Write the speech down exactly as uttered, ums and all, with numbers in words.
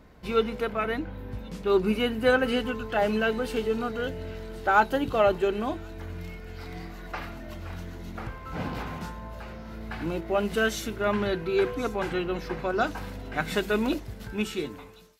ভিজিয়ে দিতে পারেন। তো ভিজিয়ে দিতে গেলে যেহেতু একটু টাইম লাগবে, সেই জন্য তাড়াতাড়ি করার জন্য আমি পঞ্চাশ গ্রাম ডিএপি আর পঞ্চাশ গ্রাম সুফলা একসাথে আমি মিশিয়ে নিই।